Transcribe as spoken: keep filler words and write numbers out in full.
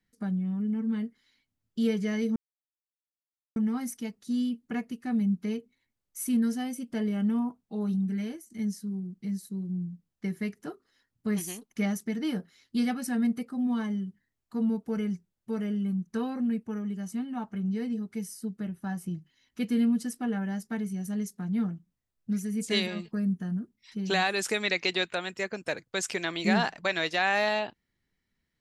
español normal, y ella dijo, no, es que aquí prácticamente si no sabes italiano o inglés en su, en su defecto, pues Ujú. quedas perdido. Y ella pues obviamente como al, como por el, por el entorno y por obligación lo aprendió y dijo que es súper fácil, que tiene muchas palabras parecidas al español. No sé si te has dado Sí, cuenta, ¿no? Que claro, es que mira que yo también te iba a contar, pues que una amiga, sí, bueno, ella